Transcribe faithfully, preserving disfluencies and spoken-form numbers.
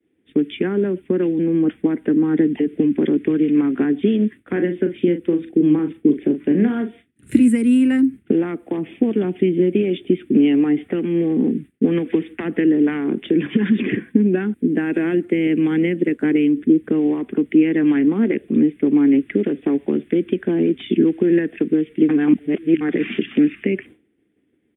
socială, fără un număr foarte mare de cumpărători în magazin, care să fie toți cu mascuță pe nas. Frizeriile? La coafor, la frizerie, știți cum e, mai stăm unul cu spatele la celălalt, da? Dar alte manevre care implică o apropiere mai mare, cum este o manicură sau cosmetică, aici lucrurile trebuie privite mai mare circumspect.